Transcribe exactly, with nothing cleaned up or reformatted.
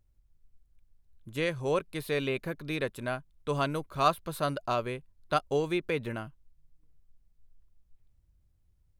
ਜੇ ਹੋਰ ਕਿਸੇ ਲੇਖਕ ਦੀ ਰਚਨਾ ਤੁਹਾਨੂੰ ਖਾਸ ਪਸੰਦ ਆਵੇ ਤਾਂ ਉਹ ਵੀ ਭੇਜਣਾ.